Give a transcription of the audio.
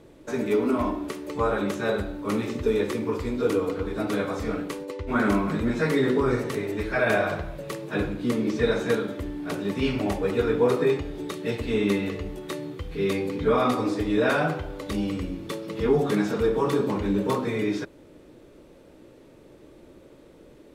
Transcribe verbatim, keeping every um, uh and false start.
Hacen que uno pueda realizar con éxito y al cien por ciento lo, lo que tanto le apasiona. Bueno, el mensaje que le puedo dejar a, a quien quisiera hacer atletismo o cualquier deporte es que, que, que lo hagan con seriedad y que busquen hacer deporte, porque el deporte es